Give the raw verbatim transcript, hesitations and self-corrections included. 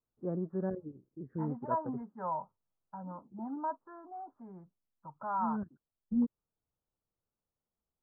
やりづらい雰囲気だったり。やりづらいんですよ。あの、年末年始とか、はい。うん